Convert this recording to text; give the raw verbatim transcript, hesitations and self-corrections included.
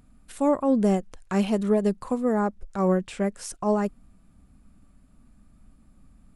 For all that, I had rather cover up our tracks all I